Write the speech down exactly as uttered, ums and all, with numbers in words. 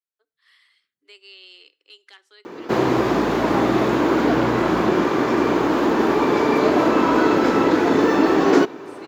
de que en caso de que